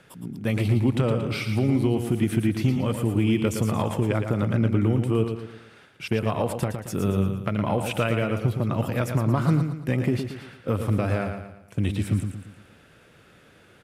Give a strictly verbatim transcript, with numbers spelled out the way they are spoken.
denke ich, ein guter Schwung so für die, für die Team-Euphorie, dass so eine Aufholjagd dann am Ende belohnt wird. Schwerer Auftakt äh, bei einem Aufsteiger, das muss man auch erstmal machen, denke ich. Äh, von daher finde ich die fünf